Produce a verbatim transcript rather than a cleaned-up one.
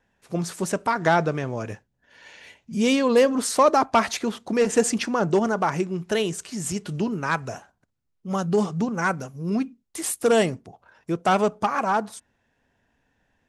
Como se fosse apagado a memória. E aí eu lembro só da parte que eu comecei a sentir uma dor na barriga, um trem esquisito, do nada. Uma dor do nada, muito estranho, pô. Eu tava parado,